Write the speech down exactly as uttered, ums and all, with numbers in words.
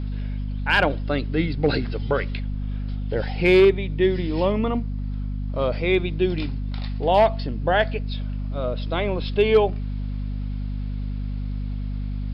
I don't think these blades will break. They're heavy duty aluminum, uh, heavy duty locks and brackets, uh, stainless steel.